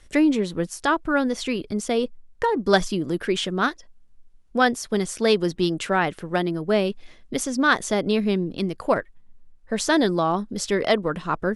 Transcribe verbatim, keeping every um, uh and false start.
Strangers would stop her on the street and say, "God bless you, Lucretia Mott." Once, when a slave was being tried for running away, Missus Mott sat near him in the court. Her son-in-law, Mister Edward Hopper,